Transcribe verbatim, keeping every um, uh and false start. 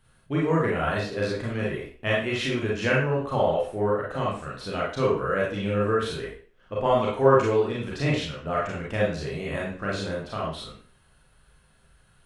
We organized as a committee and issued a general call for a conference in October at the university, upon the cordial invitation of Doctor McKenzie and President Thompson.